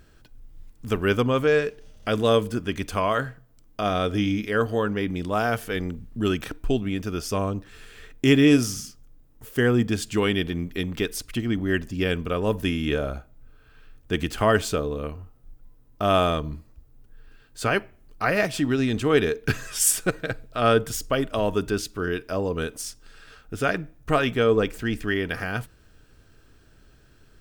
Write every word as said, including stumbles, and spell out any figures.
the rhythm of it. I loved the guitar. Uh, the air horn made me laugh and really pulled me into the song. It is fairly disjointed and, and gets particularly weird at the end, but I love the uh, the guitar solo. Um, so I I actually really enjoyed it, uh, despite all the disparate elements. So I'd probably go like three, three and a half.